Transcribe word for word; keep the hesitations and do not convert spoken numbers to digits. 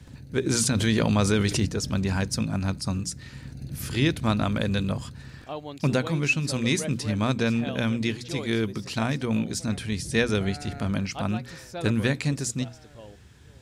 ist es natürlich auch mal sehr wichtig, dass man die Heizung anhat, sonst friert man am Ende noch. Und da kommen wir schon zum nächsten Thema, denn ähm, die richtige Bekleidung ist natürlich sehr, sehr wichtig beim Entspannen. Denn wer kennt es nicht?